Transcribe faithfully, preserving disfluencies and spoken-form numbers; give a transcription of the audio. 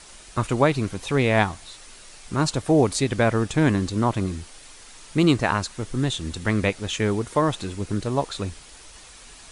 After waiting for three hours, Master Ford set about a return into Nottingham, meaning to ask for permission to bring back the Sherwood foresters with him to Locksley.